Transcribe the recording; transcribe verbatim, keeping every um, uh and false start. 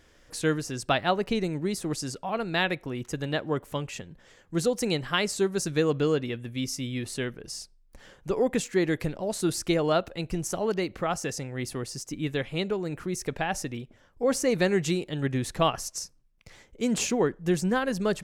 services by allocating resources automatically to the network function, resulting in high service availability of the V C U service. The orchestrator can also scale up and consolidate processing resources to either handle increased capacity or save energy and reduce costs. In short, there's not as much